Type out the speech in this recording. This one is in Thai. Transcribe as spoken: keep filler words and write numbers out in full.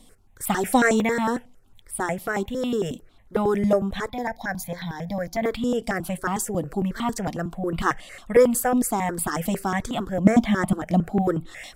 สายไฟนะคะสายไฟที่โดนลมพัดได้รับความเสียหายโดยเจ้าหน้าที่การไฟฟ้าส่วนภูมิภาคจังหวัดลำพูนค่ะเร่งซ่อมแซมสายไฟฟ้าที่อำเภอแม่ทาจังหวัดลำพูน